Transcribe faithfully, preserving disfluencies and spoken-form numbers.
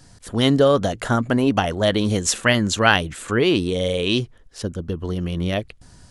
Swindled the company by letting his friends ride free, eh? Said the bibliomaniac.